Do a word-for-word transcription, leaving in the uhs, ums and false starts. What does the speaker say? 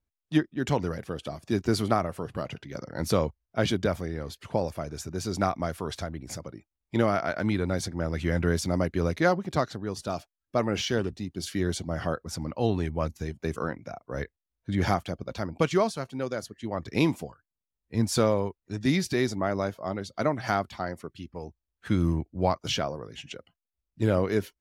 you're, you're totally right. First off, this was not our first project together. And so I should definitely, you know, qualify this, that this is not my first time meeting somebody. You know, I, I meet a nice man like you, Andres, and I might be like, yeah, we can talk some real stuff, but I'm going to share the deepest fears of my heart with someone only once they've, they've earned that, right? Because you have to put that time in. But you also have to know that's what you want to aim for. And so these days in my life, Andres, I don't have time for people who want the shallow relationship. You know, if